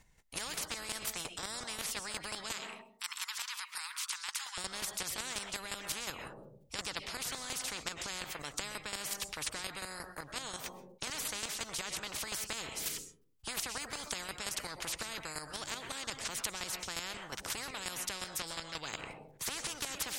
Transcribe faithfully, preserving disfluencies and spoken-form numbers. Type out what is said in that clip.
You'll experience the all-new Cerebral Way, an innovative approach to mental wellness designed around you. You'll get a personalized treatment plan from a therapist, prescriber, or both in a safe and judgment-free space. Your cerebral therapist or prescriber will outline a customized plan with clear milestones along the way, so you can get to